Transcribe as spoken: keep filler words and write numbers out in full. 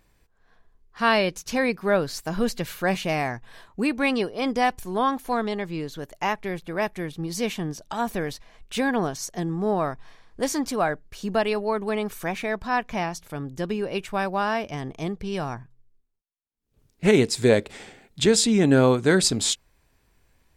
Hi, it's Terry Gross, the host of Fresh Air. We bring you in-depth, long-form interviews with actors, directors, musicians, authors, journalists, and more. Listen to our Peabody Award-winning Fresh Air podcast from W H Y Y and N P R. Hey, it's Vic. Just so you know, there's some... St-